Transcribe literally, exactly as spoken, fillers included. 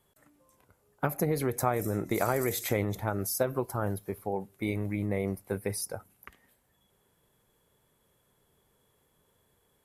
After his retirement, the Iris changed hands several times before being renamed the Vista.